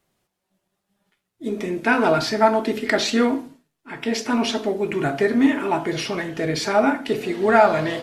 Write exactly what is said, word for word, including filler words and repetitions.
Intentada la seva notificació, aquesta no s'ha pogut dur a terme a la persona interessada que figura a l'annex.